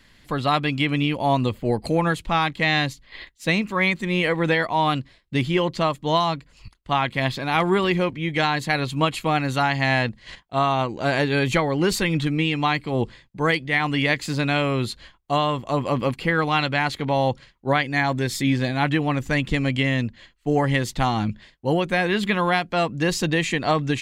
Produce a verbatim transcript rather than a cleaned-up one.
As I've been giving you on the Four Corners podcast. Same for Anthony over there on the Heel Tough blog podcast. And I really hope you guys had as much fun as I had uh, as y'all were listening to me and Michael break down the X's and O's of, of, of Carolina basketball right now this season. And I do want to thank him again for his time. Well, with that, it is going to wrap up this edition of the